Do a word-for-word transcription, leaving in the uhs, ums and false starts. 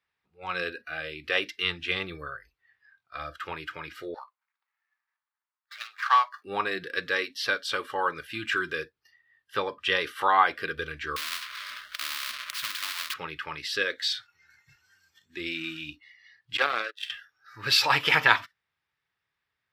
wanted a date in January of twenty twenty-four. Team Trump wanted a date set so far in the future that Philip J. Fry could have been a juror. twenty twenty-six. The judge was like, yeah, no.